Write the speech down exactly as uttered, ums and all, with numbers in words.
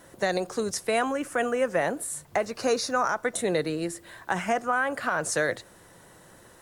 that includes family-friendly events, educational opportunities, a headline concert,